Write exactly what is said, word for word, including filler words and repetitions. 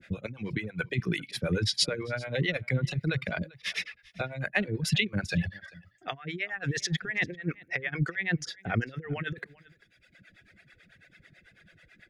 and then we'll be in the big leagues, fellas. So, uh, yeah, go and take a look at it. Uh, anyway, what's the G-Man saying? Oh, yeah, this is Grant. Hey, I'm Grant. I'm another one of the...